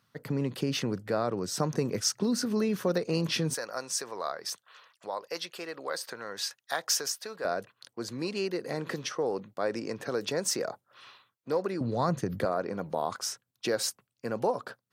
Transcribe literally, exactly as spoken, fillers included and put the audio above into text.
Communication with God was something exclusively for the ancients and uncivilized, while educated Westerners' access to God was mediated and controlled by the intelligentsia. Nobody wanted God in a box, just in a book.